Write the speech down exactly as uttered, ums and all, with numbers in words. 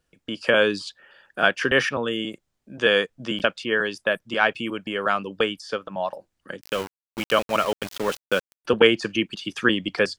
because uh, traditionally the the concept here is that the I P would be around the weights of the model, right? So we don't want to open source the, the weights of G P T three because